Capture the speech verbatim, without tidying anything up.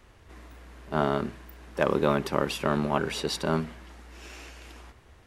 um, that will go into our stormwater system.